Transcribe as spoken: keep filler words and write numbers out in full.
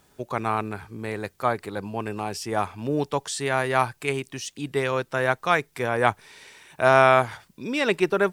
mukanaan meille kaikille moninaisia muutoksia ja kehitysideoita ja kaikkea. Ja, ää, mielenkiintoinen